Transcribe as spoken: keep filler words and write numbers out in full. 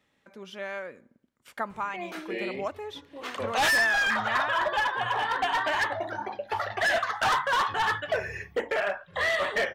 Ты уже в компании какой-то работаешь. Короче, у меня...